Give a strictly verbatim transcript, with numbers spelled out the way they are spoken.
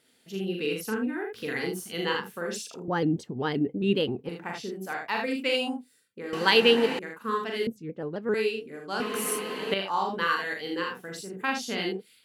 judging you based on your appearance in that first one-to-one meeting. Impressions are everything. Your lighting, your confidence, your delivery, your looks, they all matter in that first impression.